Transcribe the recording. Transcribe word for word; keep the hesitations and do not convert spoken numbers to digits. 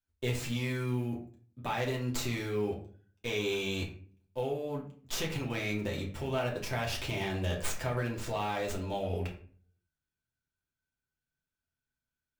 if you bite into a old chicken wing that you pulled out of the trash can that's covered in flies and mold,